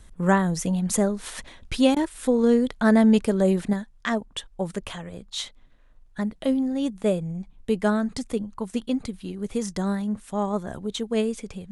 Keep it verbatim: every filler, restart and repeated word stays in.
Rousing himself, Pierre followed Anna Mikhaïlovna out of the carriage, and only then began to think of the interview with his dying father which awaited him.